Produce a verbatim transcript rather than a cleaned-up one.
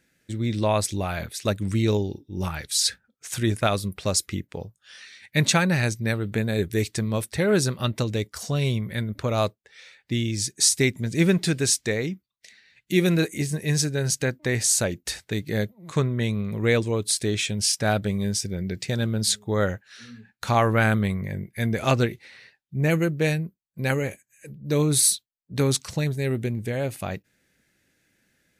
We lost lives, like real lives, three thousand plus people. And China has never been a victim of terrorism until they claim and put out these statements. Even to this day, even the incidents that they cite, the uh, Kunming Railroad Station stabbing incident, the Tiananmen Square car ramming, and, and the other, never been, never, those, those claims never been verified.